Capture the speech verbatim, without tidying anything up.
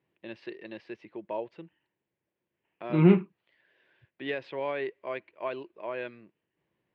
in a in a city called Bolton. Um, mm-hmm. But yeah, so I I I I um